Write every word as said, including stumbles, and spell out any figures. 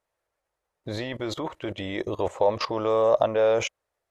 Sie besuchte die Reformschule an der